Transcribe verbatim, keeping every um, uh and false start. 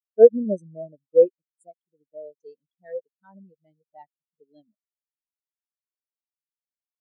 Bergman was a man of great executive ability and carried economy of manufacture to the limit.